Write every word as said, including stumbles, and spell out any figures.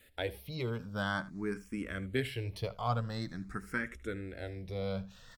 I fear that with the ambition to automate and perfect and, and uh,